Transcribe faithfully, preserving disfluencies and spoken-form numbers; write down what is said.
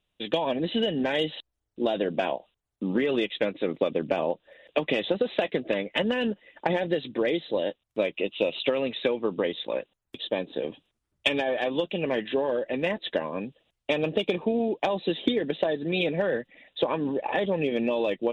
is gone. And this is a nice leather belt, really expensive leather belt. Okay, so that's the second thing. And then I have this bracelet, like it's a sterling silver bracelet, expensive. And I, I look into my drawer, and that's gone. And I'm thinking, who else is here besides me and her? So I'm, I don't even know, like, what